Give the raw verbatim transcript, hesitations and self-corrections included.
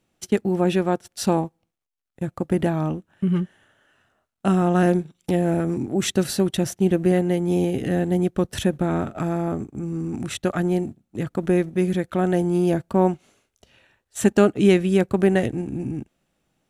uvažovat, co jakoby dál. Mm-hmm. Ale um, už to v současné době není, není potřeba a um, už to ani, jakoby bych řekla, není jako, se to jeví jakoby ne,